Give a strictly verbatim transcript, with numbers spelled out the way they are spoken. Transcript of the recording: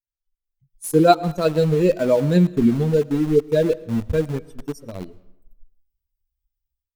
Cela interviendrait alors même que le mandat d'élu local n'est pas une activité salariée.